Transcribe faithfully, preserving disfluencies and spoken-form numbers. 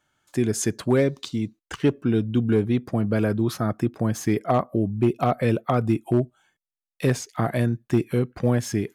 le site web qui est w w w point balado santé point c a au B A L A D O S A N T E point C A.